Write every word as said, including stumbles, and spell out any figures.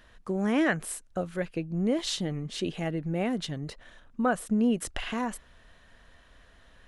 glance of recognition she had imagined must needs pass.